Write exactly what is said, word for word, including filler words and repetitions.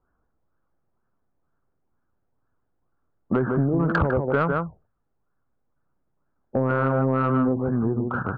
Welchen Charakter? Ähm, Moment,